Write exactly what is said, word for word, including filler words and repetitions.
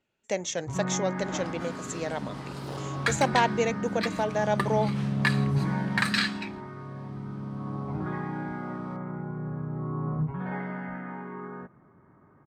tension sexual tension bi nekk ci yaramam bi te sa baat bi rek du ko defal dara bro